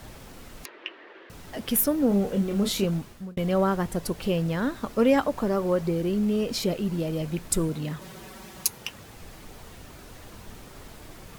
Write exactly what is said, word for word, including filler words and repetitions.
Kisumu nĩ mũciĩ mũnene wa gatatũ Kenya ũrĩa ũkoragwo ndere-inĩ cia iria rĩa Victoria.